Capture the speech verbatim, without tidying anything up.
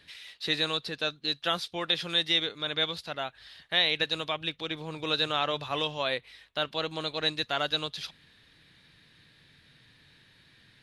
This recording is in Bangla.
সেই জন্য হচ্ছে তার যে ট্রান্সপোর্টেশনের যে মানে ব্যবস্থাটা, হ্যাঁ, এটা যেন পাবলিক পরিবহনগুলো যেন আরো ভালো হয়। তারপরে মনে করেন যে তারা যেন হচ্ছে